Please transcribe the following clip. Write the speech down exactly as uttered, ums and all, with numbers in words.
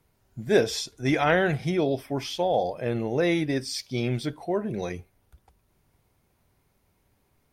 This the Iron Heel foresaw and laid its schemes accordingly.